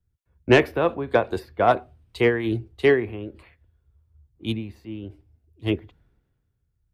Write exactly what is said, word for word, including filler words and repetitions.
Next up, we've got the Scott Terry Terry Hank E D C handkerchief.